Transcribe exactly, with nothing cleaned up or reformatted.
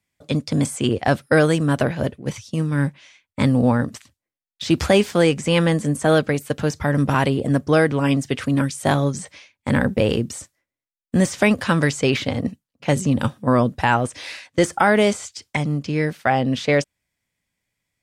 intimacy of early motherhood with humor and warmth. She playfully examines and celebrates the postpartum body and the blurred lines between ourselves and our babes. In this frank conversation, because, you know, we're old pals, this artist and dear friend shares